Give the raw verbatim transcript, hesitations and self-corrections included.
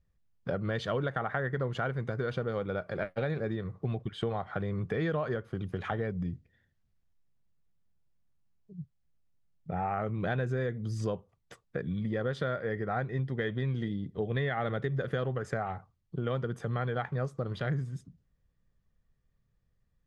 طب ماشي، اقول لك على حاجه كده ومش عارف انت هتبقى شبه ولا لا. الاغاني القديمه، ام كلثوم، عبد الحليم، انت ايه رايك في في الحاجات دي؟ عم- انا زيك بالظبط. يا باشا يا جدعان، انتوا جايبين لي اغنيه على ما تبدا فيها ربع ساعه، اللي هو انت بتسمعني لحني اصلا، مش عايز.